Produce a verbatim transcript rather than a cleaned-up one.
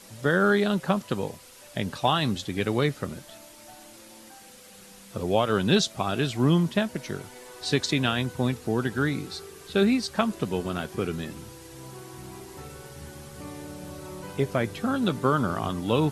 very uncomfortable and climbs to get away from it. The water in this pot is room temperature, sixty-nine point four degrees, so he's comfortable when I put him in. If I turn the burner on low